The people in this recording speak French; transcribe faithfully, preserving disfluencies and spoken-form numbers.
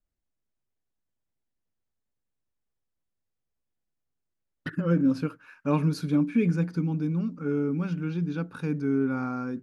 Oui, bien sûr. Alors, je me souviens plus exactement des noms. Euh, moi, je logeais déjà près de la